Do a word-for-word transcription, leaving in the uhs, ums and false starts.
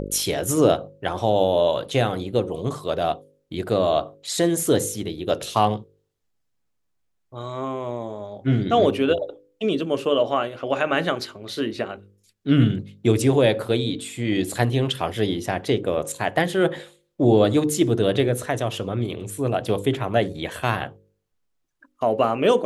茄子，然后这样一个融合的一个深色系的一个汤。哦，但我觉得嗯嗯听你这么说的话，我还蛮想尝试一下的。嗯，有机会可以去餐厅尝试一下这个菜，但是我又记不得这个菜叫什么名字了，就非常的遗憾。好吧，没有关。